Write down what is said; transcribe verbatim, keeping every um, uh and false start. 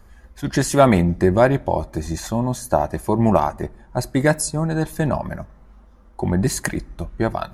Successivamente varie ipotesi sono state formulate a spiegazione del fenomeno, come descritto più avanti.